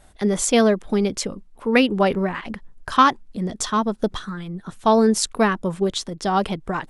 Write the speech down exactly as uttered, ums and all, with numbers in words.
and the sailor pointed to a great white rag, caught in the top of the pine, a fallen scrap of which the dog had brought